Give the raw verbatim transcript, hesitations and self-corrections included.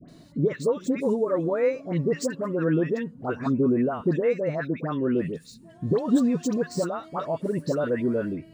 Yet those people who were away and distant from the religion, alhamdulillah, today they have become religious. Those who used to miss salah are offering salah regularly.